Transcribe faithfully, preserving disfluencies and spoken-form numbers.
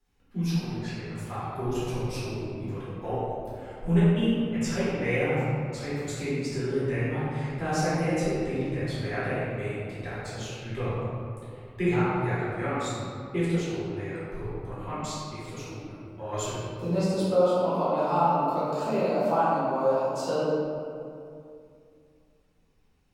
Udskolingslærer fra Gåsetons Skole i Vordingborg. Hun er en af tre lærere fra tre forskellige steder i Danmark, der har sagt ja til at dele deres hverdag med Didaktas lyttere. Det har Jakob Jørgensen, efterskolelærer på Bornholms Efterskole, også. Det næste spørgsmål, om jeg har nogle konkrete erfaringer, hvor jeg har taget